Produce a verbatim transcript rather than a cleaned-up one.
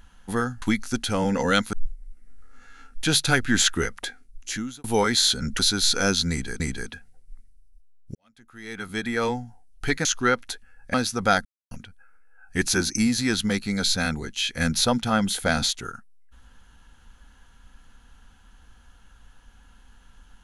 tweak the tone or emphasis. Just type your script. Choose a voice and emphasis as needed. needed. Want to create a video? Pick a script as the background. It's as easy as making a sandwich, and sometimes faster.